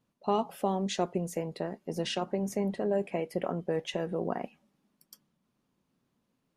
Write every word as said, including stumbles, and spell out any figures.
Park Farm Shopping Centre is a shopping centre located on Birchover Way.